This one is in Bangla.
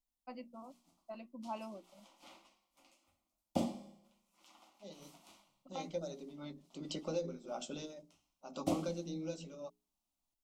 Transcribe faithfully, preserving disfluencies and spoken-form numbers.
যেত তাহলে খুব ভালো হতো। হ্যাঁ, হ্যাঁ, একেবারে তুমি মানে তুমি ঠিক কথাই বলেছো। আসলে আহ, তখনকার যে দিনগুলো ছিল